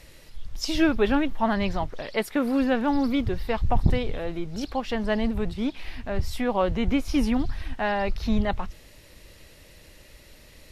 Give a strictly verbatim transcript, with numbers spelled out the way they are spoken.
Si je, j'ai envie de prendre un exemple, est-ce que vous avez envie de faire porter euh, les dix prochaines années de votre vie euh, sur euh, des décisions euh, qui n'appartiennent